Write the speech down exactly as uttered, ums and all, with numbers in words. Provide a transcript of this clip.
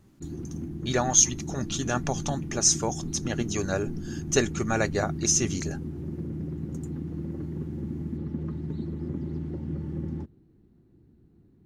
Il a ensuite conquis d'importantes places fortes méridionales telles que Malaga et Séville.